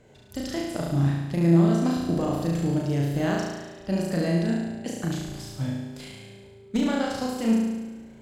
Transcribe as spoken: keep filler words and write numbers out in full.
Der trägt's auch mal, denn genau das macht Uber auf den Touren, die er fährt, denn das Gelände ist anspruchsvoll. Wie man da trotzdem